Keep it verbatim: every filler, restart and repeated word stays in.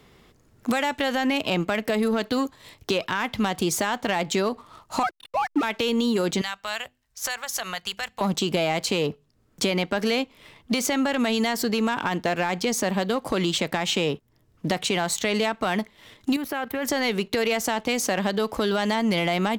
વડાપ્રધાને એમ પણ કહ્યું હતું કે આઠમાંથી સાત રાજ્યો હોટસ્પોટ માટેની યોજના પર સર્વસંમતિ પર પહોંચી ગયા છે, જેને પગલે ડિસેમ્બર મહિના સુધીમાં આંતરરાજ્ય સરહદો ખોલી શકાશે. દક્ષિણ ઓસ્ટ્રેલિયા પણ ન્યૂ સાઉથ વેલ્સ અને વિક્ટોરિયા સાથે સરહદો ખોલવાના નિર્ણયમાં